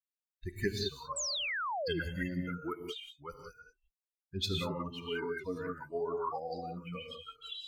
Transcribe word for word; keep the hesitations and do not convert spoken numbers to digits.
to kiss the rock, and the hand that whips with it. It's an open way of clearing the board of all injustice.